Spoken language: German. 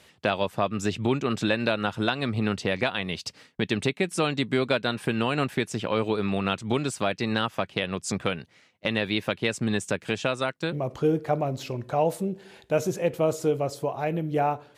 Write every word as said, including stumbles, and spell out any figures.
Darauf haben sich Bund und Länder nach langem Hin und Her geeinigt. Mit dem Ticket sollen die Bürger dann für neunundvierzig Euro im Monat bundesweit den Nahverkehr nutzen können. N R W-Verkehrsminister Krischer sagte: Im April kann man es schon kaufen. Das ist etwas, was vor einem Jahr